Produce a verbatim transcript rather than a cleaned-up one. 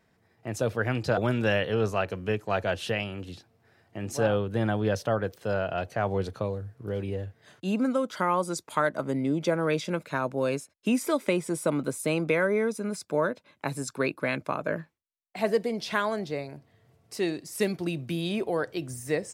And so for him to win that, it was like a big, like a change. And so wow. then uh, we started the uh, Cowboys of Color rodeo. Even though Charles is part of a new generation of cowboys, he still faces some of the same barriers in the sport as his great-grandfather. Has it been challenging to simply be or exist